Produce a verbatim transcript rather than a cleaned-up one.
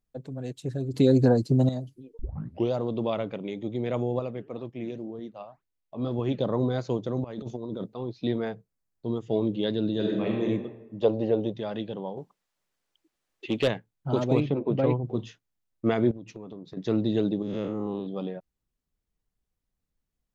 तुम्हारी अच्छी सी तैयारी कराई थी मैंने यार। को यार वो दोबारा करनी है, क्योंकि मेरा वो वाला पेपर तो क्लियर हुआ ही था। अब मैं वही कर रहा हूँ। मैं सोच रहा हूँ भाई को फोन करता हूँ, इसलिए मैं तुम्हें फोन किया जल्दी जल्दी। भाई मेरी जल्दी जल्दी तैयारी करवाओ, ठीक है? हाँ कुछ भाई क्वेश्चन भाई। पूछो, कुछ मैं भी पूछूंगा तुमसे। जल्दी जल्दी वाले यार।